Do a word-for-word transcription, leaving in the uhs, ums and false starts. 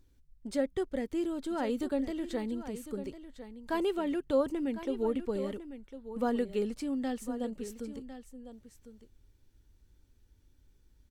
జట్టు ప్రతిరోజూ ఐదు గంటలు ట్రైనింగ్ తీసుకుంది, కానీ వాళ్ళు టోర్నమెంట్లో ఓడిపోయారు. వాళ్ళు గెలిచి ఉండాల్సిందనిపిస్తుంది.